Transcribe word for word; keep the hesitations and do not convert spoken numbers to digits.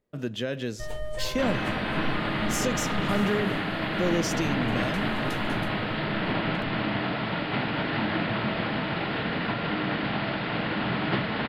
of the judges kill six hundred Philistine men.